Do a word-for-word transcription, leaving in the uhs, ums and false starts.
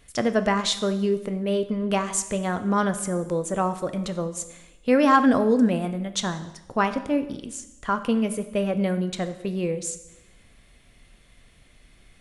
Instead of a bashful youth and maiden gasping out monosyllables at awful intervals, here we have an old man and a child, quite at their ease, talking as if they had known each other for years.